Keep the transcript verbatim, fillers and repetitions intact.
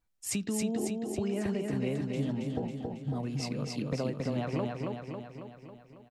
Si tú, si tú, si tú pudieras detener el tiempo, Mauricio, sí, pero detenerlo,